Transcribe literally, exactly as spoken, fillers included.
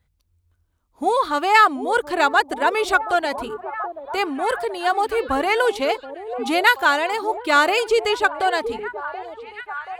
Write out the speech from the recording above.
હું હવે આ મૂર્ખ રમત રમી શકતો નથી. તે મૂર્ખ નિયમોથી ભરેલું છે જેના કારણે હું ક્યારેય જીતી શકતો નથી.